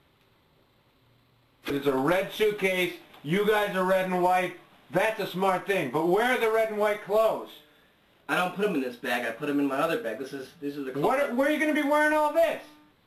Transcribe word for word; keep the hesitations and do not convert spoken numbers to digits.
It's a red suitcase. You guys are red and white. That's a smart thing. But where are the red and white clothes? I don't put them in this bag. I put them in my other bag. This is these are the clothes. What, where are you going to be wearing all this?